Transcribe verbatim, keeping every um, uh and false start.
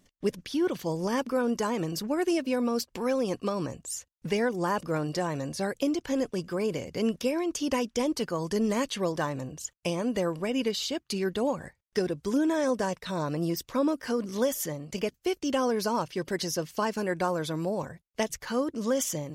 with beautiful lab-grown diamonds worthy of your most brilliant moments. Their lab-grown diamonds are independently graded and guaranteed identical to natural diamonds, and they're ready to ship to your door. Go to Blue Nile dot com and use promo code LISTEN to get fifty dollars off your purchase of five hundred dollars or more. That's code LISTEN